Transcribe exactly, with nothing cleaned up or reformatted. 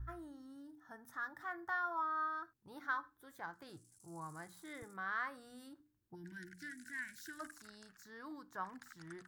阿姨，很常看到啊。你好，猪小弟，我们是蚂蚁，我们正在收集植物种子，